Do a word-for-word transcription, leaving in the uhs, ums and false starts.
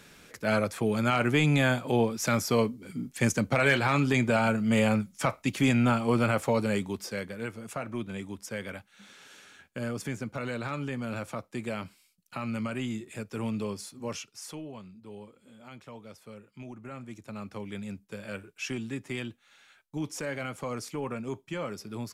Det är att få en arvinge, och sen så finns det en parallellhandling där med en fattig kvinna, och den här fadern är ju godsägare, farbrodern är ju godsägare. Och så finns det en parallellhandling med den här fattiga Anne-Marie, heter hon då, vars son då anklagas för mordbrand, vilket han antagligen inte är skyldig till. Godsägaren föreslår en uppgörelse där hon